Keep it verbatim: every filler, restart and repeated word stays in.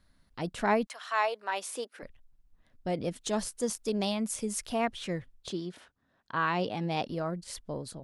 I tried to hide my secret, but if justice demands his capture, Chief, I am at your disposal.